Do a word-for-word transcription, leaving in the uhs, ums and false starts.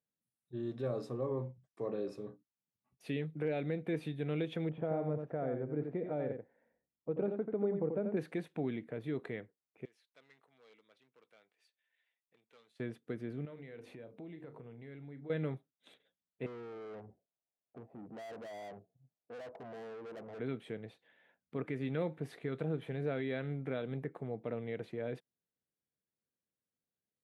Y ya, solo por eso. Sí, realmente sí, yo no le eché mucha más cabeza, pero es que, a ver, otro aspecto muy importante es que es pública, ¿sí o qué? Que es también como de los más importantes. Entonces, pues es una universidad pública con un nivel muy bueno. Eh, pues sí, la verdad, era como de las mejores opciones. Porque si no, pues qué otras opciones habían realmente como para universidades.